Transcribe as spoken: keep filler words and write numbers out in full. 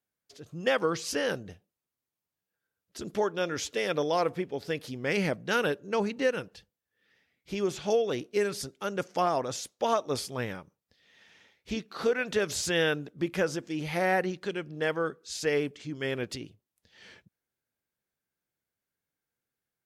never sinned. It's important to understand a lot of people think he may have done it. No, he didn't. He was holy, innocent, undefiled, a spotless lamb. He couldn't have sinned because if he had, he could have never saved humanity.